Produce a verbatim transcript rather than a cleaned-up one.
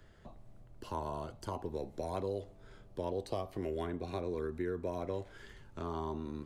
uh, top of a bottle, bottle top from a wine bottle or a beer bottle. Um,